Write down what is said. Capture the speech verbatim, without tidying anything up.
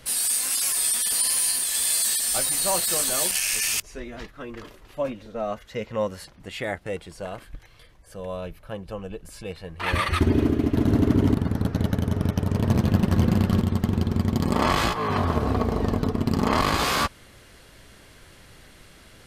As it's all done now, as you can see, I've kind of filed it off, taken all the, the sharp edges off. So I've kind of done a little slit in here.